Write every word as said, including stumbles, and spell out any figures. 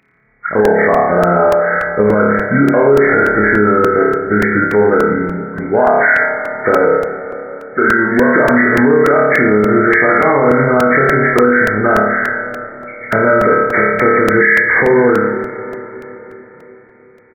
I will stop that. And like you other sensitive is people that you, you watch that that you look up you look up to and you're just like, oh, you know, I check this person and that. And then that, that, that they're just totally